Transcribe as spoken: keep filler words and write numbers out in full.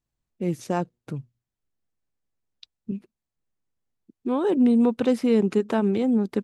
Exacto. No, el mismo presidente también, ¿no te